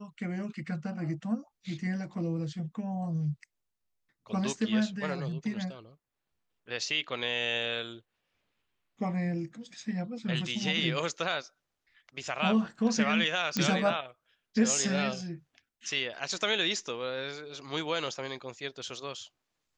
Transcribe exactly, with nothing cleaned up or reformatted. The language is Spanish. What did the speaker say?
que veo que canta reggaetón y tiene la colaboración con, Con con este Duki y man eso. de Bueno, no, Duki no Argentina, está, ¿no? Eh, sí, con el, con el, ¿cómo es que se llama? Se me el fue su D J, nombre. ostras. Bizarrap. Oh, ¿cómo Se se me ha llama? olvidado, se me ha Bizarrap. olvidado. Se me ha Ese, olvidado. ese. Sí, a esos también lo he visto. Es, es muy buenos también en concierto esos dos.